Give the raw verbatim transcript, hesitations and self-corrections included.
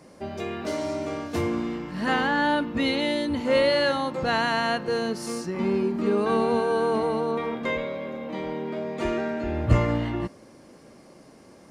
I've been held by the Savior.